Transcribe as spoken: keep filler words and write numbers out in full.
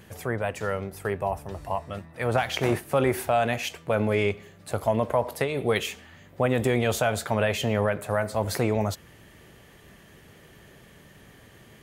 A three bedroom, three bathroom apartment. It was actually fully furnished when we took on the property, which when you're doing your service accommodation, your rent to rents, obviously you want to